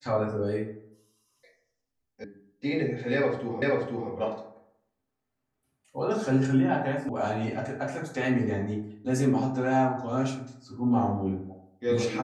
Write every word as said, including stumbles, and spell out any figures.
ولا تبقى ايه؟ تيجي نخليها مفتوحة خليها مفتوحة براحتك. والله خلي خليها أكلات، يعني أكل أكلة بتتعمل، يعني لازم أحط لها مكونات عشان تكون معمولة، مش يلا